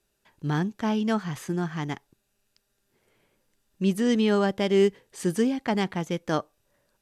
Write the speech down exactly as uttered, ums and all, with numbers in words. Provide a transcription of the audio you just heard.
満開の蓮の花。湖を渡る涼やかな風と